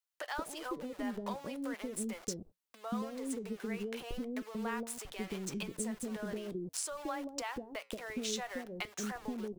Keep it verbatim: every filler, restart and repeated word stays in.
but Elsie opened them only for an instant, moaned as if in great pain, and relapsed again into insensibility, so like death that Carrie shuddered and trembled with